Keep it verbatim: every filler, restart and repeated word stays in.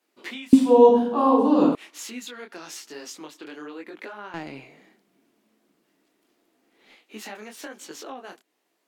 Peaceful. Oh, look. Caesar Augustus must have been a really good guy. He's having a census. Oh, that's